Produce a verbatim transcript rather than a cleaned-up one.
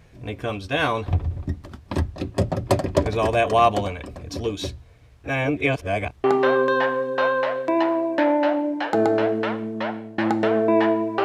and it comes down, there's all that wobble in it. It's loose. And yeah, I got.